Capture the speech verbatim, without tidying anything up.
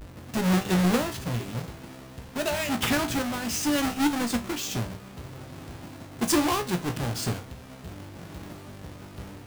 in, in love for me, whether I encounter my sin even as a Christian. It's illogical, Paul said.